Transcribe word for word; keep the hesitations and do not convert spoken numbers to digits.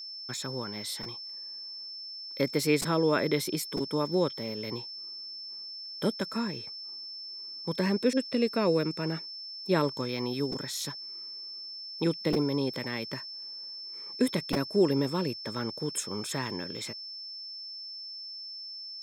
huoneessani. Ette siis halua edes istuutua vuoteelleni. Totta kai. Mutta hän pysytteli kauempana, jalkojeni juuressa. Juttelimme niitä näitä. Yhtäkkiä kuulimme valittavan kutsun säännölliset.